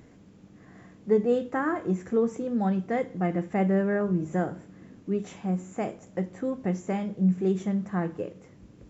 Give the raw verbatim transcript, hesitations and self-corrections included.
the data is closely monitored by the Federal Reserve which has set a two per cent inflation target